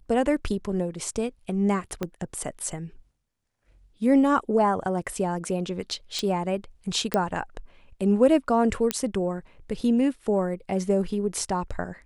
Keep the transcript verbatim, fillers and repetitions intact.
but other people noticed it, and that's what upsets him. "You're not well, Alexei Alexandrovich," she added, and she got up, and would have gone towards the door, but he moved forward as though he would stop her.